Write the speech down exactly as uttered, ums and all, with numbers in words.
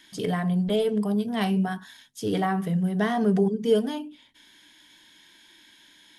chị làm đến đêm, có những ngày mà chị làm phải mười ba mười bốn tiếng ấy.